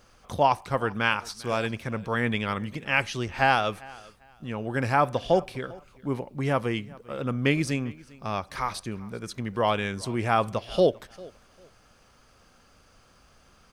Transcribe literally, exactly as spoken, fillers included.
cloth-covered masks without any kind of branding on them. You can actually have, you know, we're going to have the Hulk here. We've, we have a an amazing uh, costume that's going to be brought in. So we have the Hulk